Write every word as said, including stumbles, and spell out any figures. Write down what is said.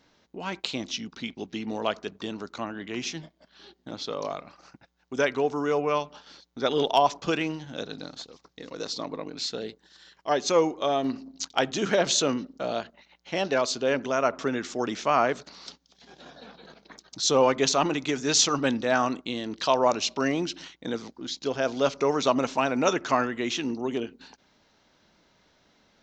why can't you people be more like the Denver congregation? You know, so I don't, would that go over real well? Was that a little off-putting? I don't know. So anyway, that's not what I'm going to say. All right, so um, I do have some uh, handouts today. I'm glad I printed forty-five. So I guess I'm going to give this sermon down in Colorado Springs, and if we still have leftovers, I'm going to find another congregation, and we're going to